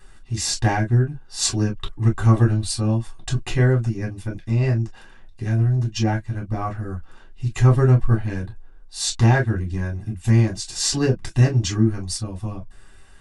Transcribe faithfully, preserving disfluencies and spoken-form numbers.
He staggered, slipped, recovered himself, took care of the infant, and, gathering the jacket about her, he covered up her head, staggered again, advanced, slipped, then drew himself up.